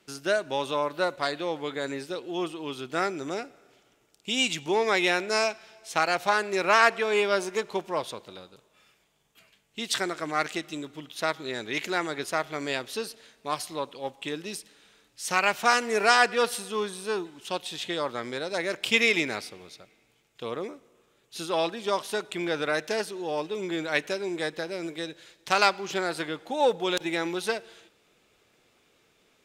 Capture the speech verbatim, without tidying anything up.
Sizda bozorda paydo bo'lganingizda o'z-o'zidan nima? Hech bo'lmaganda sarafanli radio evaziga ko'proq sotiladi. Hech qanaqa marketingga pul sarf, ya'ni reklamaga sarflamayapsiz, mahsulot olib keldingiz. Sarafanli radio sizni o'zingizni sotishga yordam beradi agar kerakli narsa bo'lsa. To'g'rimi? Siz oldingiz yoqsa kimgadir aytasiz, u oldi unga aytadi, unga aytadi, unga talab o'sha narsaga ko'p bo'ladigan bo'lsa,